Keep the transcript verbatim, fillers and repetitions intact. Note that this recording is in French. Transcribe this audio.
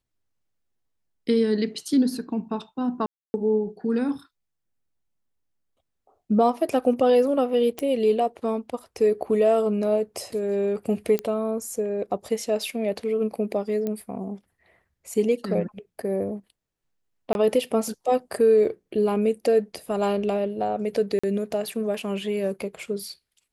Et euh, les petits ne se comparent pas par rapport aux couleurs. Bah en fait, la comparaison, la vérité, elle est là, peu importe euh, couleur, note, euh, compétence, euh, appréciation, il y a toujours une comparaison. Enfin, c'est C'est l'école. vrai. Donc, euh, la vérité, je pense pas que la méthode, enfin la, la, la méthode de notation va changer euh, quelque chose.